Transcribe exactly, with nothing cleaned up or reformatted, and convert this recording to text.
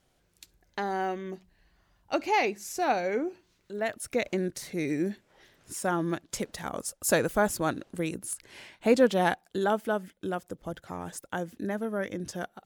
Um, okay, so let's get into some tip towels. So the first one reads, "Hey Georgette, love, love, love the podcast. I've never wrote into